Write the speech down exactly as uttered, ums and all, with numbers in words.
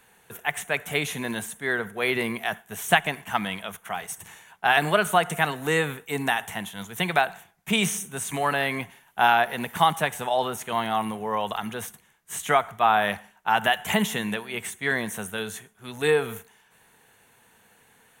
with expectation and a spirit of waiting at the second coming of Christ, uh, and what it's like to kind of live in that tension. As we think about peace this morning, uh, in the context of all this going on in the world, I'm just struck by uh, that tension that we experience as those who live